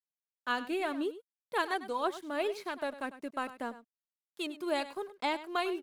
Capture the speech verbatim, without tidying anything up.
আগে আমি টানা দশ মাইল সাঁতার কাটতে পারতাম, কিন্তু এখন এক মাইল